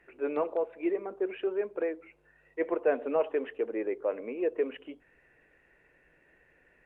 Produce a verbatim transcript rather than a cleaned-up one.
de não conseguirem manter os seus empregos. E, portanto, nós temos que abrir a economia, temos que